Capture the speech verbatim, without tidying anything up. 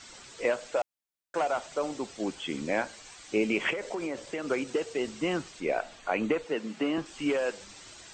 essa declaração do Putin, né? Ele reconhecendo a independência, a independência